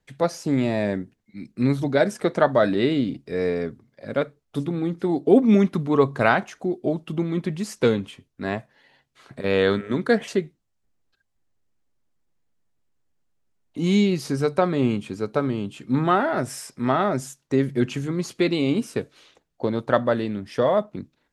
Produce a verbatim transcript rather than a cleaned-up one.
Tipo assim, é, nos lugares que eu trabalhei, é, era tudo muito, ou muito burocrático, ou tudo muito distante, né? É, eu nunca cheguei. Isso, exatamente, exatamente. Mas, mas teve, eu tive uma experiência quando eu trabalhei num shopping.